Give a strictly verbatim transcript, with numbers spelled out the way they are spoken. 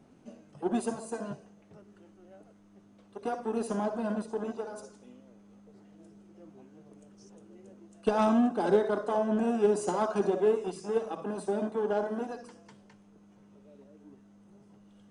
वो भी समस्या नहीं, तो क्या पूरे समाज में हम इसको नहीं चला सकते? क्या हम कार्यकर्ताओं में ये साख जगे इसलिए अपने स्वयं के उदाहरण नहीं रख सकते?